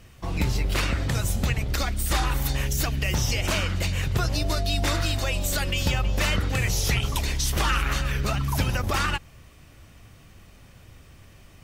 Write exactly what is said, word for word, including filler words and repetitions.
As you can, cause when it cuts off, so does your head. Boogie woogie woogie waits under your bed when a shake, spot, up through the bottom.